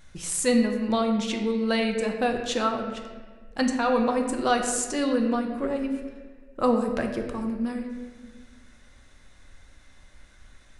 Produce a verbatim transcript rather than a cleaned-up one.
The sin of mine she will lay to her charge, and how am I to lie still in my grave? Oh, I beg your pardon, Mary.